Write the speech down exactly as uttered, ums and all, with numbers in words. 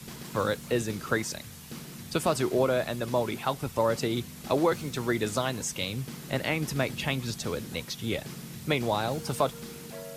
for it is increasing. Tufatu Order and the Māori Health Authority are working to redesign the scheme and aim to make changes to it next year. Meanwhile, Tufatu